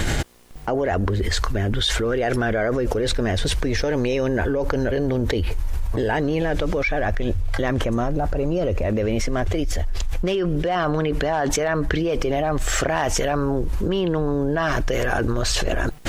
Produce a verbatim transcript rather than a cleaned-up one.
Aurabuzescu mi-a adus flori, iar Marioara Voiculescu mi-a spus, puișor, mi-ai un loc în rândul întâi. La Nila Toboșara, când le-am chemat la premieră, chiar devenisem actriță. Ne iubeam unii pe alții, eram prieteni, eram frați, eram minunată, era atmosfera.